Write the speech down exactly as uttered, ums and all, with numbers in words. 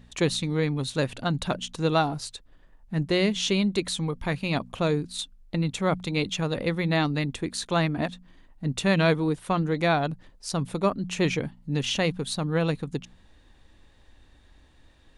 The dressing room was left untouched to the last, and there she and Dixon were packing up clothes and interrupting each other every now and then to exclaim at, and turn over with fond regard, some forgotten treasure in the shape of some relic of the